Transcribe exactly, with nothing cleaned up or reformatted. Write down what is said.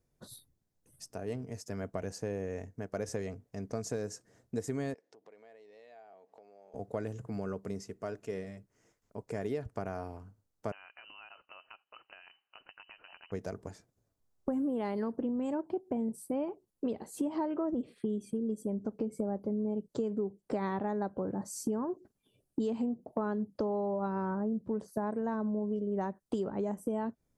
Está bien, este me parece, me parece bien. Entonces, decime tu primera idea o cómo, o cuál es como lo principal que, o que harías para, para y tal, pues. Pues mira, en lo primero que pensé, mira, sí es algo difícil y siento que se va a tener que educar a la población y es en cuanto a impulsar la movilidad activa, ya sea